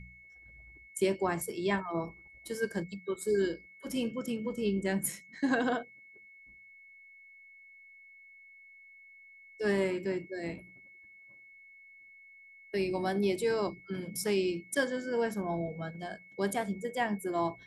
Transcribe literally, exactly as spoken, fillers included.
结果还是一样哦，就是肯定都是不听不听不听这样子。对对对，所以我们也就嗯，所以这就是为什么我们的我的家庭是这样子咯。